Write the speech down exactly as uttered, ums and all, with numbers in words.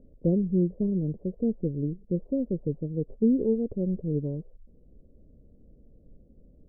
Then he examined successively the surfaces of the three overturned tables.